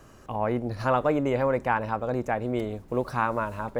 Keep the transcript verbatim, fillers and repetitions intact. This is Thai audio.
อ๋อทางเราก็ยินดีให้บริการนะครับแล้วก็ดีใจที่มีลูกค้ามานะครับ